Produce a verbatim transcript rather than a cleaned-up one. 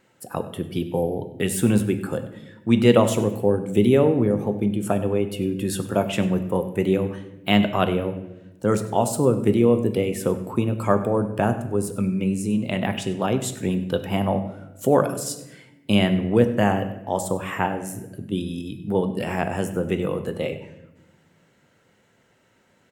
out to people as soon as we could. We did also record video. We are hoping to find a way to do some production with both video and audio. There's also a video of the day. So Queen of Cardboard, Beth, was amazing and actually live streamed the panel for us. And with that also has the, well, has the video of the day.